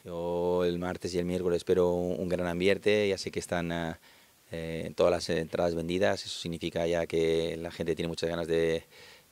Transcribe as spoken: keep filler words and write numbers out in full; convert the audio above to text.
Yo el martes y el miércoles espero un gran ambiente, ya sé que están eh, todas las entradas vendidas, eso significa ya que la gente tiene muchas ganas de,